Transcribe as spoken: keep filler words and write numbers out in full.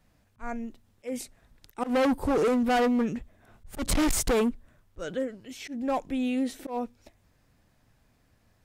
and is a local environment for testing, but it should not be used for